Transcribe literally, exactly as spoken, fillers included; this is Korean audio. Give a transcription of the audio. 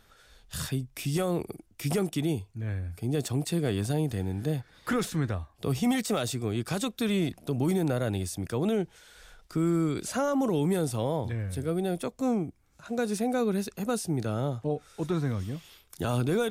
하, 이 귀경 귀경길이 네. 굉장히 정체가 예상이 되는데 그렇습니다. 또 힘 잃지 마시고 이 가족들이 또 모이는 날 아니겠습니까? 오늘 그 상암으로 오면서 네. 제가 그냥 조금 한 가지 생각을 해, 해봤습니다. 어 어떤 생각이요? 야, 내가